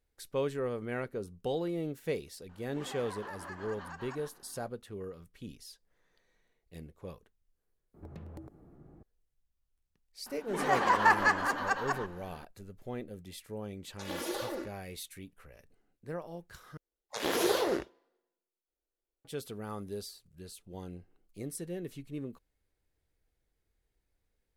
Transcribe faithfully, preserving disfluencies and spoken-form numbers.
Exposure of America's bullying face again shows it as the world's biggest saboteur of peace. End quote. Statements like Wang's are overwrought to the point of destroying China's tough guy street cred. There are all kinds just around this this one incident, if you can even